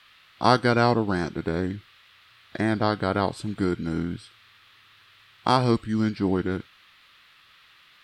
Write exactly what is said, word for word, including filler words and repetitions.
I got out a rant today, and I got out some good news. I hope you enjoyed it.